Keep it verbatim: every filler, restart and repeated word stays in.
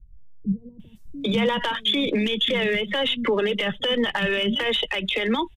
Il y a la partie métier A E S H pour les personnes A E S H actuellement.